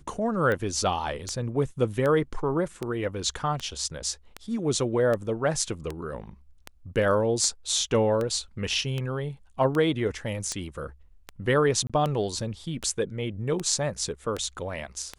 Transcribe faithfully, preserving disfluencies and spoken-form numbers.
corner of his eyes and with the very periphery of his consciousness, he was aware of the rest of the room. Barrels, stores, machinery, a radio transceiver, various bundles and heaps that made no sense at first glance.